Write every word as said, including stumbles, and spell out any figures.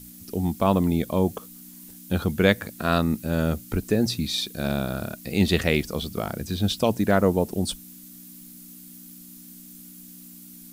op een bepaalde manier ook een gebrek aan uh, pretenties uh, in zich heeft, als het ware. Het is een stad die daardoor wat ons